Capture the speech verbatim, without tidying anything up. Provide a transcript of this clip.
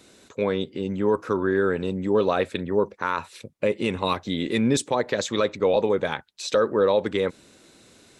point in your career and in your life and your path in hockey. In this podcast, we like to go all the way back, start where it all began.